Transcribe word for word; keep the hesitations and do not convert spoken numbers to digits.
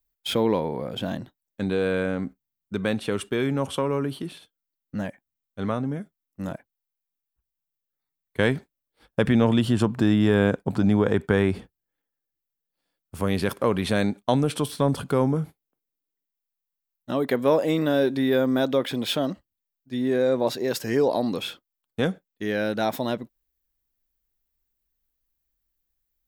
solo uh, zijn. En de, de bandshow, speel je nog solo liedjes? Nee. Helemaal niet meer? Nee. Oké. Okay. Heb je nog liedjes op, die, uh, op de nieuwe E P waarvan je zegt, oh, die zijn anders tot stand gekomen? Nou, ik heb wel één, uh, die uh, Mad Dogs in the Sun. Die uh, was eerst heel anders. Ja? Die, uh, daarvan heb ik